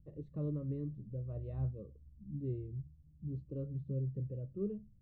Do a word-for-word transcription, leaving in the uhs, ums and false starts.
escalonamento da variável de, dos transmissores de temperatura.